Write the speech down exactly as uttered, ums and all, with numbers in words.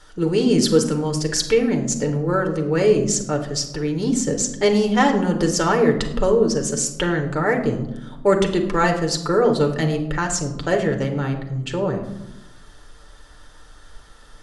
Louise was the most experienced in worldly ways of his three nieces, and he had no desire to pose as a stern guardian or to deprive his girls of any passing pleasure they might enjoy.